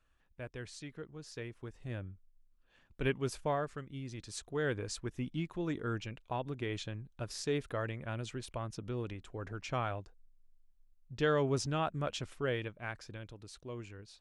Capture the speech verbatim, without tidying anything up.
that their secret was safe with him. But it was far from easy to square this with the equally urgent obligation of safeguarding Anna's responsibility toward her child. Darrow was not much afraid of accidental disclosures.